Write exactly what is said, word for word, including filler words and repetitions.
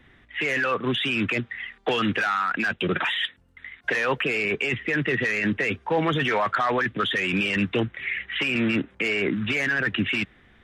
Cielo Rusinque contra Naturgas. Creo que este antecedente de cómo se llevó a cabo el procedimiento sin eh, lleno de requisitos